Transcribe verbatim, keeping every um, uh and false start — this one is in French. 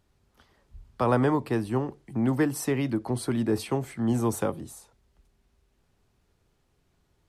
Par la même occasion, une nouvelle série de consolidation fut mise en service.